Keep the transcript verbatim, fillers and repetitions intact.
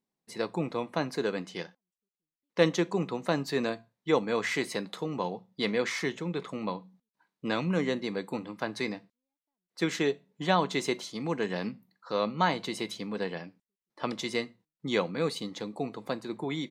提到共同犯罪的问题了。但这共同犯罪呢，又没有事前的通谋，也没有事中的通谋，能不能认定为共同犯罪呢？就是绕这些题目的人和卖这些题目的人，他们之间有没有形成共同犯罪的故意？